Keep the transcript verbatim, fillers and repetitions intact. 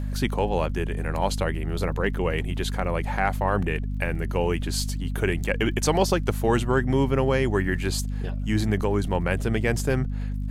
Alexei Kovalev did it in an all-star game. He was on a breakaway, and he just kind of like half-armed it, and the goalie just, he couldn't get it. It's almost like the Forsberg move in a way, where you're just yeah. using the goalie's momentum against him.